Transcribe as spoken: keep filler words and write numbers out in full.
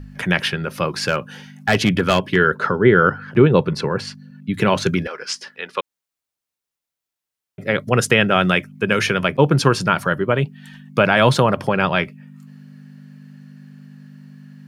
connection to folks. So as you develop your career doing open source, you can also be noticed. And folks, I want to stand on like the notion of like open source is not for everybody, but I also want to point out like